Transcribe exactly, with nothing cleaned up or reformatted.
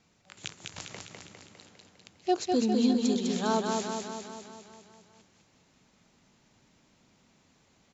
Эксперимент дирижабля.